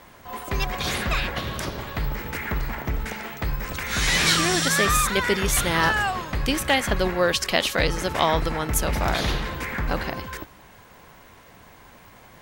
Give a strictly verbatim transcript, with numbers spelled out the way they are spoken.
Should really just say snippety snap. These guys have the worst catchphrases of all of the ones so far. Okay.